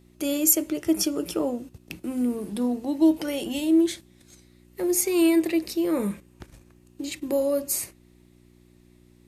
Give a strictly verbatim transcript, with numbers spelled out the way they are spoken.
ter esse aplicativo aqui, ó, no, do Google Play Games. Aí você entra aqui, ó, de bots.